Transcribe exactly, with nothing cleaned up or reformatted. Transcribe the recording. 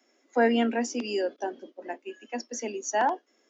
Fue bien recibido tanto por la crítica especializada